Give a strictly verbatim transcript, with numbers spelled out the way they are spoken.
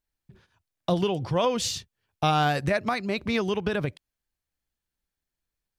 a little gross. Uh, that might make me a little bit of a